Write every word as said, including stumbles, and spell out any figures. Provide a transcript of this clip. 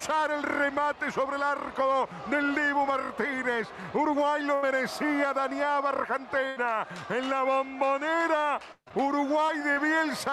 El remate sobre el arco del Dibu Martínez. Uruguay lo merecía. Daniaba Argentina en la Bombonera. Uruguay de Bielsa.